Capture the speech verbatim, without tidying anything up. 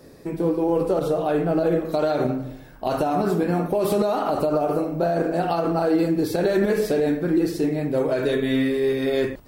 Tolu ortası aynalayıp kararın. Atamız benim kosula, atalardan bärine arnayı endi selam et, selam bir yesin endi o edemet.